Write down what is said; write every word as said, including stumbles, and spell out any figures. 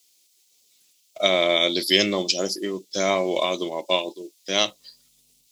آآ لفيينا ومش عارف إيه وبتاع، وقعدوا مع بعض وبتاع،